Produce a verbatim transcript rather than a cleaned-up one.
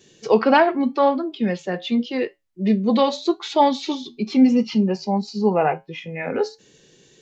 O kadar mutlu oldum ki mesela. Çünkü bir, bu dostluk sonsuz, ikimiz için de sonsuz olarak düşünüyoruz.